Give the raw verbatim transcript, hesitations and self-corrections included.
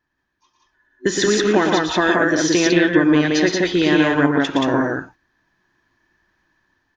The suite forms part of the standard romantic piano repertoire.